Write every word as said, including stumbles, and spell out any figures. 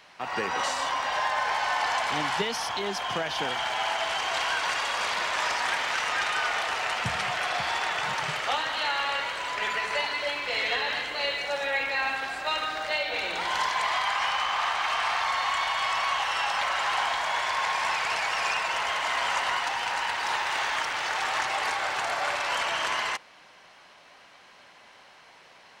Davis. And this is pressure. Representing the United States of America, Scott Davis.